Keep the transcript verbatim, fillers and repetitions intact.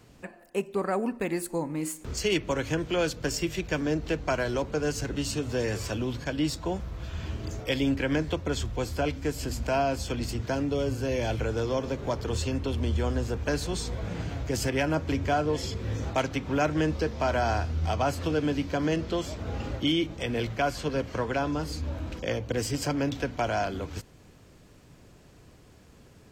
Héctor Raúl Pérez Gómez. Sí, por ejemplo, específicamente para el O P de Servicios de Salud Jalisco, el incremento presupuestal que se está solicitando es de alrededor de cuatrocientos millones de pesos, que serían aplicados particularmente para abasto de medicamentos y en el caso de programas, eh, precisamente para lo que